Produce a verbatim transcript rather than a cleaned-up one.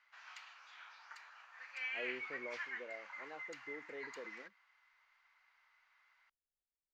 भाई इसे लॉस ही करा। मैंने आपको दो ट्रेड करी है।